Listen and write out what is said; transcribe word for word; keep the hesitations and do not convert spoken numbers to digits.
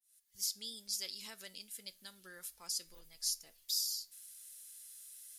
This means that you have an infinite number of possible next steps.